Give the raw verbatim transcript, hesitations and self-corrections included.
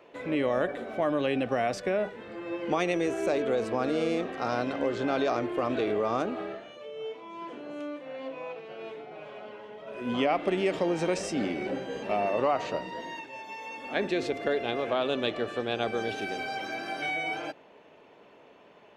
New York, formerly Nebraska. My name is Saeed Rezvani, and originally I'm from the Iran. Я приехал из России, uh, Russia. I'm Joseph Curtin. I'm a violin maker from Ann Arbor, Michigan.